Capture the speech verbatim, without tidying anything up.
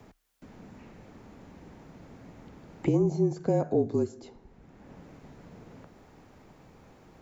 пензенская область